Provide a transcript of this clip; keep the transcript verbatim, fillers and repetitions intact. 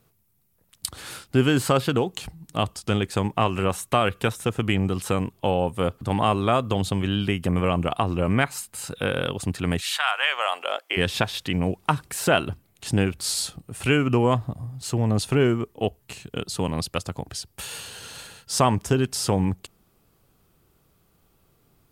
Det visar sig dock att den liksom allra starkaste förbindelsen av de alla, de som vill ligga med varandra allra mest eh, och som till och med är kära i varandra, är Kerstin och Axel. Knuts fru då, sonens fru och eh, sonens bästa kompis. Samtidigt som